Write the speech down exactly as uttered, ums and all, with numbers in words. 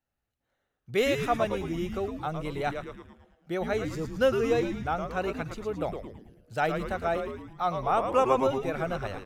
बे खामानि गैयैखौ आं गेलेया। बेवहाय जोबनो गैयै नांथारै खान्थिफोर दं, जायनि थाखाय आं माब्लाबाबो देरहानो हाया।